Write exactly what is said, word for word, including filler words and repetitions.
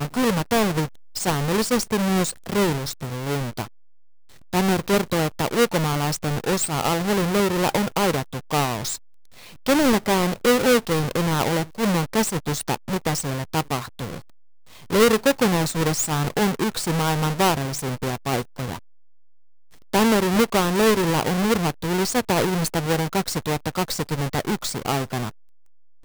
kylmä talvi, säännöllisesti myös reilusti lunta. Tanner kertoo, että ulkomaalaisten osa Al-Holin leirillä on aidattu kaos. Kenelläkään ei oikein enää ole kunnon käsitystä, mitä siellä tapahtuu. Leiri kokonaisuudessaan on yksi maailman vaarallisimpia paikkoja. Tannerin mukaan leirillä on murhattu yli sata ihmistä vuoden kaksituhattakaksikymmentäyksi aikana.